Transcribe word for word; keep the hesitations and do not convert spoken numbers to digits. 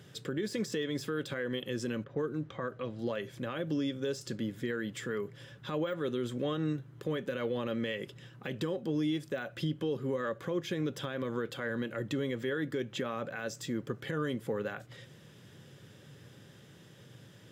Producing savings for retirement is an important part of life. Now, I believe this to be very true. However, there's one point that I want to make. I don't believe that people who are approaching the time of retirement are doing a very good job as to preparing for that.